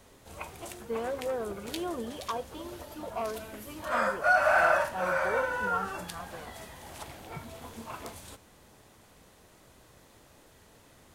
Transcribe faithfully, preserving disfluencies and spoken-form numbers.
There were really, I think, two or three hundred. They both one another.